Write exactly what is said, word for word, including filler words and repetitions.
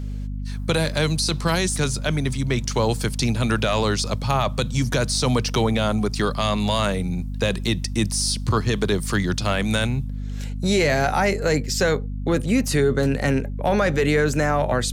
But I, I'm surprised because, I mean, if you make twelve hundred dollars, fifteen hundred dollars a pop, but you've got so much going on with your online that it it's prohibitive for your time then? Yeah, I like, so with YouTube and, and all my videos now are